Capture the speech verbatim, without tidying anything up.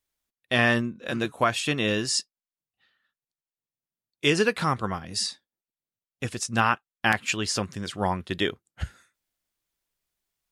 And and the question is, is it a compromise if it's not actually something that's wrong to do?